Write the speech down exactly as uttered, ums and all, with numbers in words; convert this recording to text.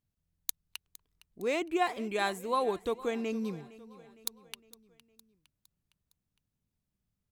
Wɔadua nduadzewa wɔ tokura n'enyim.